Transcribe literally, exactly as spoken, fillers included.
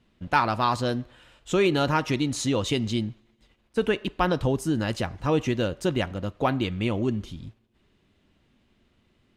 很大的发生，所以呢，他决定持有现金。这对一般的投资人来讲，他会觉得这两个的关联没有问题。